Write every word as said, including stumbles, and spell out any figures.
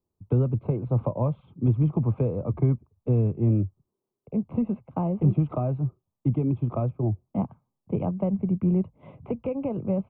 bedre betale sig for os, hvis vi skulle på ferie og købe øh, en, en tysk rejse. En tysk rejse igennem et tysk rejsebureau. Ja, det er vanvittigt billigt. Til gengæld vil jeg